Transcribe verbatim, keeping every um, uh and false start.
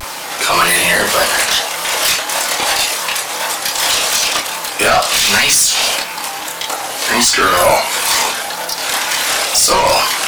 coming in here, but yeah, nice, nice girl. So